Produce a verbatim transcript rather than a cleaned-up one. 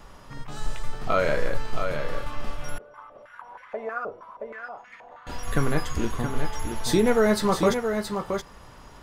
Oh yeah, yeah. Oh yeah, yeah. Hey yo, hey yo. Coming at you, Blue Corn. Coming at you, Blue Corn. So you never answer my so question. You never answer my question.